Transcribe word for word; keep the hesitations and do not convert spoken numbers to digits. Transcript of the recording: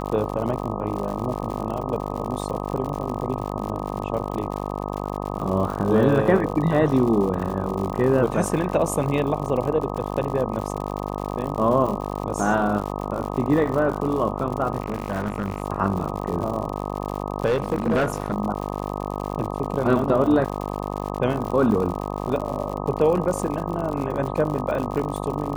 في في أماكن غريبة، يعني ممكن أنا أغلب نص أفكاري مثلا بتجي في الحمام، مش عارف ليه. اه لان المكان و... بيكون هادي و... وكده ف... وتحس إن أنت أصلا هي اللحظة الوحيدة اللي بتختلي فيها بنفسك، فاهم؟ اه ف... بس فبتجي لك بقى كل الافكار بتاعتك وانت مثلا تستحمى او كده. اه فهي الفكرة بس فما الفكرة إن انا كنت اقول أنا لك تمام. قول لي قول لي لا كنت أقول بس إن إحنا نبقى نكمل بقى البريم ستورمينج